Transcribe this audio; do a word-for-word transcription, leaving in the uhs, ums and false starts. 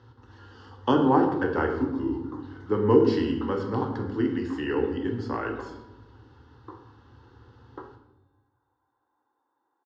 Unlike a daifuku, the mochi must not completely seal the insides.